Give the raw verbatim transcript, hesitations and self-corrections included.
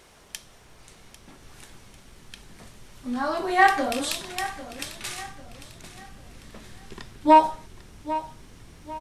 Well, now that we have those, we have those, we have those, we have those. Well, well.